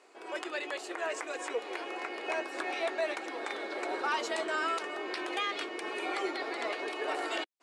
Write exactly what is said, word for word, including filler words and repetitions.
Poi ti rimesci la situazione. Cazzo, che bella chiusa. Vai, c'è una...